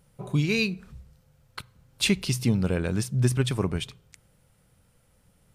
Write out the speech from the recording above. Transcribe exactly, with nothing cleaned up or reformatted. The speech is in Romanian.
cu ei, ce chestiuni rele? Despre ce vorbești?